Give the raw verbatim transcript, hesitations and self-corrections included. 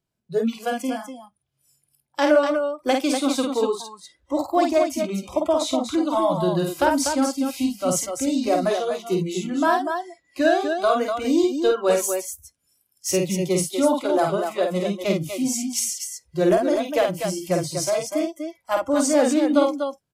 deux mille vingt et un. Alors, Alors la, la question, question se pose, pose. Pourquoi y a-t-il une proportion plus grande de femmes scientifiques dans ces pays à majorité musulmane que dans les pays de l'Ouest? C'est une question que la revue américaine Physics de l'American Physical Society a posée à l'une d'entre